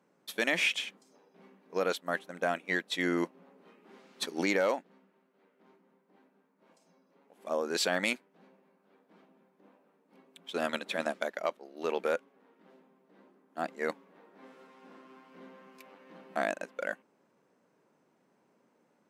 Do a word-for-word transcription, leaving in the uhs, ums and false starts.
is finished. Let us march them down here to Toledo. We'll follow this army. So then I'm going to turn that back up a little bit. Not you. Alright, that's better.